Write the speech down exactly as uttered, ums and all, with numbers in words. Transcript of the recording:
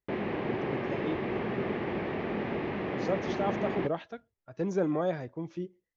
أنت بتلاقي بالضبط مش هتعرف تاخد راحتك، هتنزل المَيّة هيكون في